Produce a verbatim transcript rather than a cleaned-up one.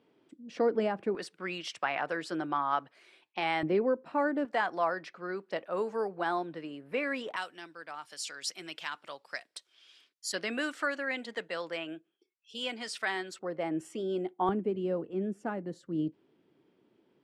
shortly after it was breached by others in the mob, and they were part of that large group that overwhelmed the very outnumbered officers in the Capitol crypt. So they moved further into the building. He and his friends were then seen on video inside the suite.